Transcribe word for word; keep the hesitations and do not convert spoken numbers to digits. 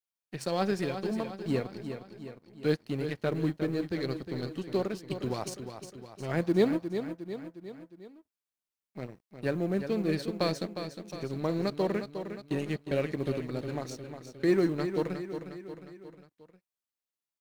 Esa base, si la tumban, pierde. Entonces tiene que estar muy pendiente de que no te tumben tus torres y tu base. ¿Me vas entendiendo? Bueno, ya al momento donde eso pasa, si te tumban una torre, tienes que esperar que no te tumben las demás. Pero hay una torre